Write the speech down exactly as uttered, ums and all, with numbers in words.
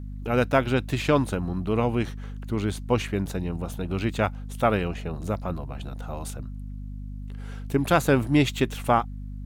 ale także tysiące mundurowych, którzy z poświęceniem własnego życia starają się zapanować nad chaosem. Tymczasem w mieście trwa